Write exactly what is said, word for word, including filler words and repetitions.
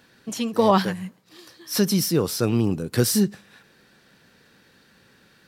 听过啊。设计是有生命的，可是